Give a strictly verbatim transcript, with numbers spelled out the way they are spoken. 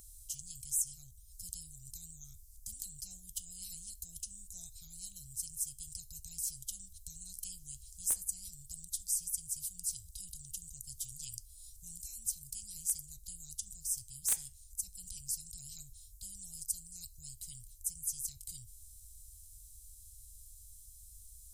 轉型嘅時候，佢對王丹話：點能夠再喺一個中國下一輪政治變革嘅大潮中把握機會，以實際行動促使政治風潮推動中國嘅轉型？王丹曾經喺成立對話中國時表示，習近平上台後對內鎮壓維權政治集權。